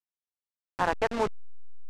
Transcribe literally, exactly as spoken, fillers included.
Per aquest motiu,